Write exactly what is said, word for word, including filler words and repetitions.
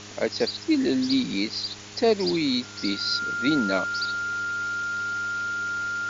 ad taf tilelli-is d talwit-is dinna.